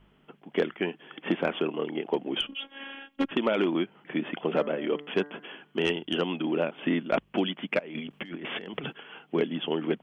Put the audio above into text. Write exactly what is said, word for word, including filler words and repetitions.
pour quelqu'un, c'est ça seulement gain comme ressource. Donc c'est malheureux que c'est comme ça en fait, mais j'aime dire là, c'est la politique aérienne pure et simple, où ils sont joués